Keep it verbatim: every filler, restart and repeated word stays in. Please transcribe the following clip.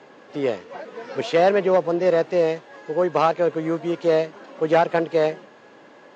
है। वो शहर में जो बंदे रहते हैं वो कोई बाहर के, कोई यूपी के है, कोई झारखंड के है,